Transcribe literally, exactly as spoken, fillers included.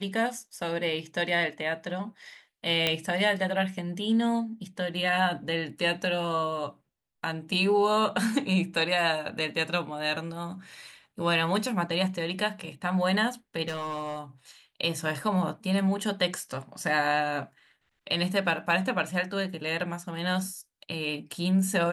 temáticas sobre historia del teatro, eh, historia del teatro argentino, historia del teatro antiguo, y historia del teatro moderno. Y bueno, muchas materias teóricas que están buenas, pero eso es como, tiene mucho texto. O sea, en este par- para este parcial tuve que leer más o menos eh, quince